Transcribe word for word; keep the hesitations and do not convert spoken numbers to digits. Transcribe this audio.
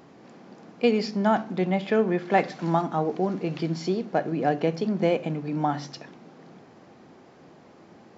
it is not the natural reflex among our own agency but we are getting there and we must